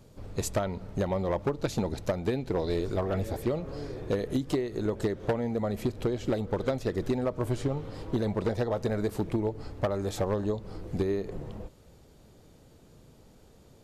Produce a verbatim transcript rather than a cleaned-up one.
están llamando a la puerta, sino que están dentro de la organización eh, y que lo que ponen de manifiesto es la importancia que tiene la profesión y la importancia que va a tener de futuro para el desarrollo de